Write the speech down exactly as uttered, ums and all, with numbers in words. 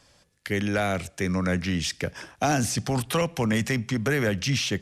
che l'arte non agisca, anzi purtroppo nei tempi brevi agisce